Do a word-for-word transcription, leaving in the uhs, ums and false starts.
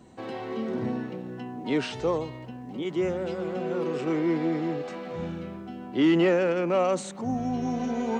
Ничто не держит и не на скуке